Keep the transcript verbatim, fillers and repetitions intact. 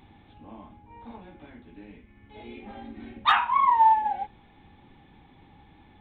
It's long. Call Empire today. eight hundred